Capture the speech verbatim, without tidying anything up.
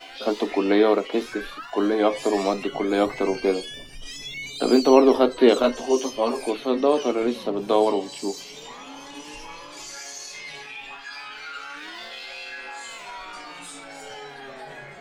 دخلت الكلية وركزت في الكلية أكتر ومواد الكلية أكتر وكده. طب انت برضو خدت خدت خطوة في حوار الكورسات دوت ولا لسه بتدور وبتشوف؟